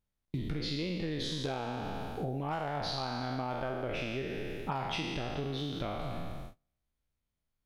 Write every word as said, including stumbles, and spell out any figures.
Il presidente del Sudan, Omar Hassan Ahmad al-Bashir, ha accettato il risultato.